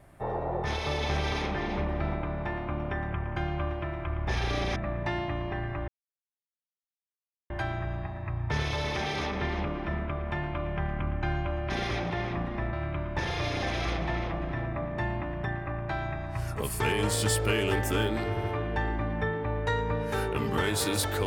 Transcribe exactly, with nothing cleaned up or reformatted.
Our faces pale and thin, embraces cold.